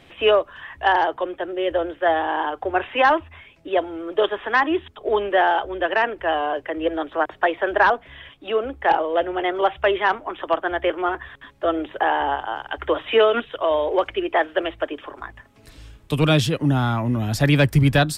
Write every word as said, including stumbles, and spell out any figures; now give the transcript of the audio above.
eh, com també doncs, de comercials, i amb dos escenaris, un de, un de gran, que, que en diem doncs, l'espai central, i un que l'anomenem l'espai jam, on se porten a terme doncs, eh, actuacions o, o activitats de més petit format. Tota una, una, una sèrie d'activitats